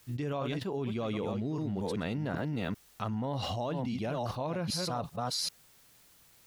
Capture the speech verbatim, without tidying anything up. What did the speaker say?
درایت اولیای امور مطمئنن، اما حال دیگر کار است.